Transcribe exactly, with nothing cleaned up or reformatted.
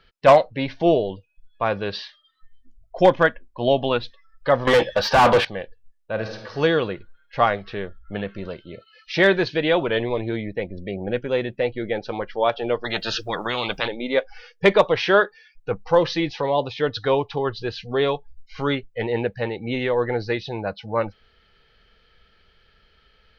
Don't be fooled by this corporate, globalist government establishment that is clearly trying to manipulate you. Share this video with anyone who you think is being manipulated. Thank you again so much for watching. Don't forget to support real independent media. Pick up a shirt. The proceeds from all the shirts go towards this real, free, and independent media organization that's run